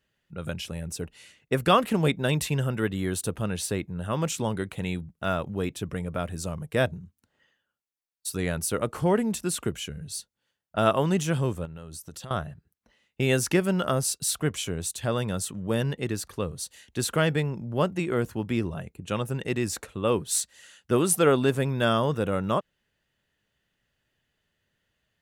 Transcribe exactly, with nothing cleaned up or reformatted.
eventually answered, "If God can wait nineteen hundred years to punish Satan, how much longer can he uh, wait to bring about his Armageddon?" So the answer, according to the scriptures, uh, only Jehovah knows the time. He has given us scriptures telling us when it is close, describing what the earth will be like. Jonathan, it is close. Those that are living now that are not